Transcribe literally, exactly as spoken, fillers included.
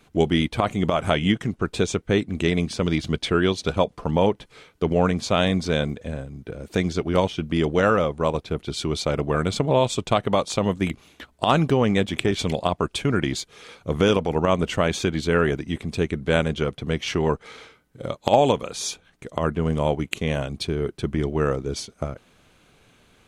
We'll be talking about how you can participate in gaining some of these materials to help promote the warning signs and, and uh, things that we all should be aware of relative to suicide awareness. And we'll also talk about some of the ongoing educational opportunities available around the Tri-Cities area that you can take advantage of to make sure uh, all of us are doing all we can to, to be aware of this uh